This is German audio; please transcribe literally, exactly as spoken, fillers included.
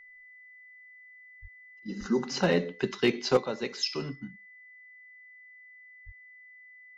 Die Flugzeit beträgt circa sechs Stunden.